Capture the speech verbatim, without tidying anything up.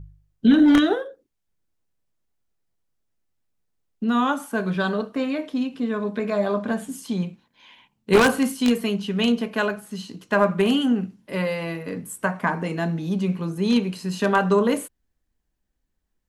Uhum. Nossa, eu já anotei aqui que já vou pegar ela para assistir. Eu assisti recentemente aquela que estava bem é, destacada aí na mídia, inclusive, que se chama Adolescente.